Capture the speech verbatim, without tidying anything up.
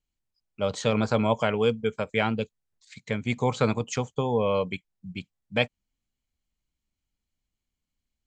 لو تشتغل مثلا مواقع الويب، ففي عندك في كان في كورس انا كنت شفته، آه، بي- بي- باك